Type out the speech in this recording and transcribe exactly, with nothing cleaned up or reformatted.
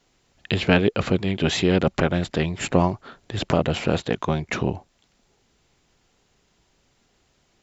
it's very affirming to see the parents staying strong despite the stress they're going through